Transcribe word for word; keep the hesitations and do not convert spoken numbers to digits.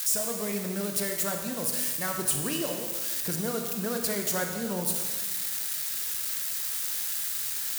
celebrating the military tribunals. Now, if it's real, because mili- military tribunals